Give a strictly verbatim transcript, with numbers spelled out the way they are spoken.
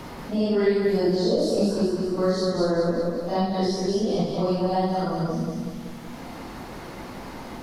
Neighboring villages include Wordsworth, Dunkersby, and Oywen.